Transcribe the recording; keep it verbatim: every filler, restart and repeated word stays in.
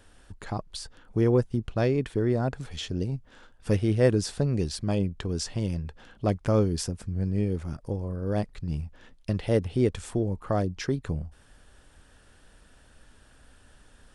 cups, wherewith he played very artificially, for he had his fingers made to his hand, like those of Minerva or Arachne, and had heretofore cried treacle.